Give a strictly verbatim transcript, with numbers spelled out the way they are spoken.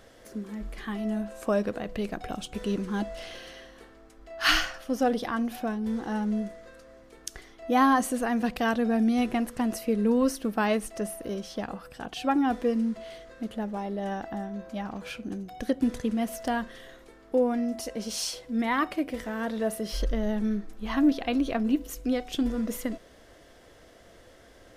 mal keine Folge bei Pilgerplausch gegeben hat. Wo soll ich anfangen? Ähm, ja, es ist einfach gerade bei mir ganz, ganz viel los. Du weißt, dass ich ja auch gerade schwanger bin, mittlerweile ähm, ja auch schon im dritten Trimester. Und ich merke gerade, dass ich ähm, ja, mich eigentlich am liebsten jetzt schon so ein bisschen